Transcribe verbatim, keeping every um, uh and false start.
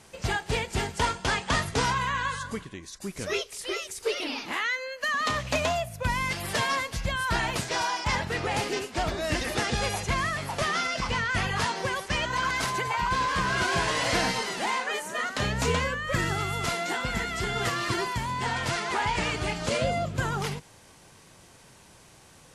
Squeakity, squeaker. Squeak, squeak, squeaking. And though he spreads such joy, joy everywhere he goes, looks like this town's fly guy will be the last to know. There is nothing to prove, don't have to improve the way that you move.